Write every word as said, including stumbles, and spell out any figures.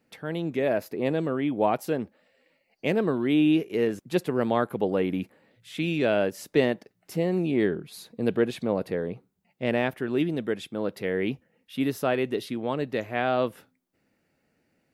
returning guest, Anna Marie Watson. Anna Marie is just a remarkable lady. She uh, spent ten years in the British military, and after leaving the British military, she decided that she wanted to have